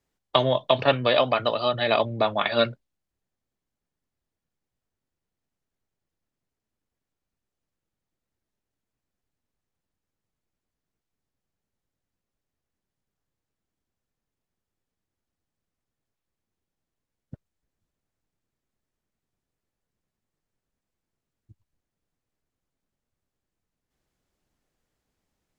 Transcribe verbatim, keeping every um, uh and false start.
ông ông thân với ông bà nội hơn hay là ông bà ngoại hơn?